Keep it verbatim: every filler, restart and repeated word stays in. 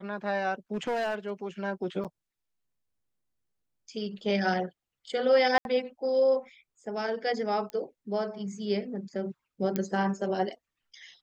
करना था यार। पूछो यार, जो पूछना है पूछो। ठीक है यार। चलो यार, मेरे को सवाल का जवाब दो। बहुत इजी है, मतलब बहुत आसान सवाल है।